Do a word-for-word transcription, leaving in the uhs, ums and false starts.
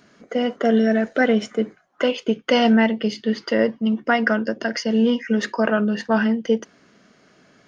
Teetel ei ole päris tehtud teemärgistustööd ning paigaldatakse liikluskorraldusvahendid.